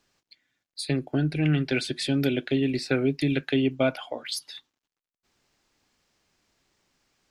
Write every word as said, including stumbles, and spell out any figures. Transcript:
Se encuentra en la intersección de la calle Elizabeth y la calle Bathurst.